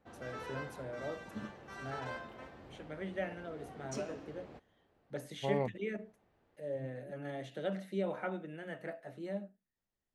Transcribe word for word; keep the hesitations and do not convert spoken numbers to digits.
سيارات سيارات اسمها، مش مفيش داعي ان انا اقول اسمها بقى وكده. بس الشركه اه. ديت آه، انا اشتغلت فيها وحابب ان انا اترقى فيها.